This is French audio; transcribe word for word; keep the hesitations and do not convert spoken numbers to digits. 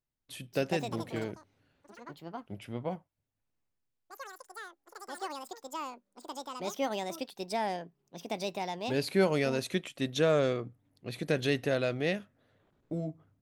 Dessus de ta tête, donc, euh... donc tu peux pas. Donc tu peux pas. Mais est-ce que, regarde, est-ce que tu t'es déjà... Est-ce que t'as déjà été à la mer? Mais est-ce que, regarde, est-ce que tu t'es déjà... Euh... Est-ce que t'as déjà été à la mer ou